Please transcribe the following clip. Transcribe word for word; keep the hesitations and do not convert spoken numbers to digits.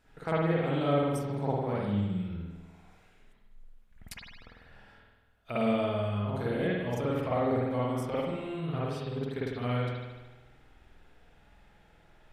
kam die Einladung zum Kochen bei Ihnen? Äh, okay, außer der Frage, wann wir uns treffen, habe ich Ihnen mitgeteilt,